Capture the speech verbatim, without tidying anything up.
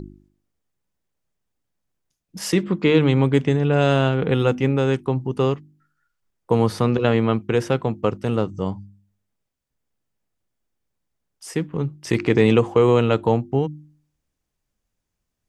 Sí, porque es el mismo que tiene la, en la tienda del computador, como son de la misma empresa, comparten las dos. Sí, pues, si es que tenéis los juegos en la compu,